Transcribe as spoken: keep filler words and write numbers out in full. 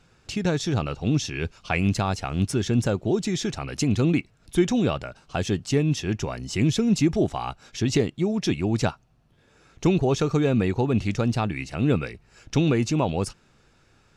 替代市场的同时，还应加强自身在国际市场的竞争力。最重要的还是坚持转型升级步伐，实现优质优价。中国社科院美国问题专家吕强认为，中美经贸摩擦